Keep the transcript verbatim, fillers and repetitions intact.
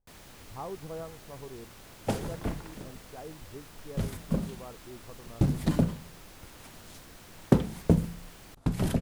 হাউঝয়াং শহরের maternity and child health কেয়ারে শুক্রবার এই ঘটনা ঘটেছে।